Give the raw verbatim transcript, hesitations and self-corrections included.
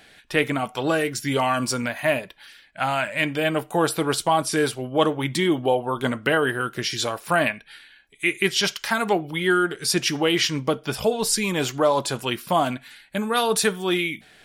taking off the legs, the arms, and the head. Uh, and then, of course, the response is, well, what do we do? Well, we're going to bury her because she's our friend. It, it's just kind of a weird situation, but the whole scene is relatively fun and relatively